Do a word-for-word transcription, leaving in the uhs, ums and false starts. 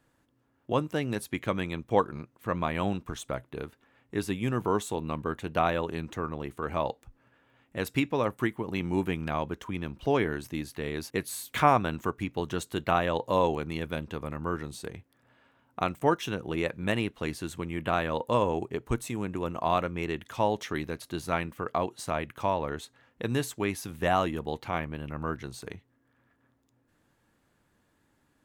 One thing that's becoming important from my own perspective is a universal number to dial internally for help. As people are frequently moving now between employers these days, it's common for people just to dial O in the event of an emergency. Unfortunately, at many places when you dial O, it puts you into an automated call tree that's designed for outside callers, and this wastes valuable time in an emergency.